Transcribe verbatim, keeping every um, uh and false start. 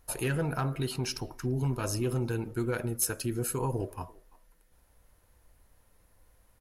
auf ehrenamtlichen Strukturen basierenden Bürgerinitiative für Europa.